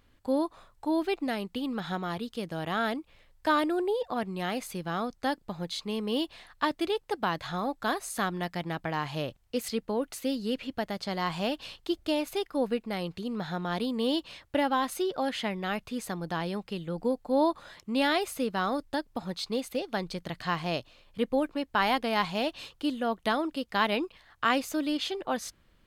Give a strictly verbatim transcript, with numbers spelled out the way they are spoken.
को Covid nineteen महामारी के दौरान कानूनी और न्याय सेवाओं तक पहुंचने में अतिरिक्त बाधाओं का सामना करना पड़ा है। इस रिपोर्ट से ये भी पता चला है कि कैसे कोविड नाइन्टीन महामारी ने प्रवासी और शरणार्थी समुदायों के लोगों को न्याय सेवाओं तक पहुंचने से वंचित रखा है। रिपोर्ट में पाया गया है कि लॉकडाउन के कारण आइसोलेशन और